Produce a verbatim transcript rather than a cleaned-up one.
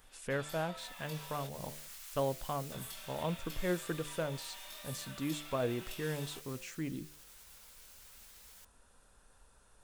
Fairfax and Cromwell fell upon them, while unprepared for defense and seduced by the appearance of a treaty.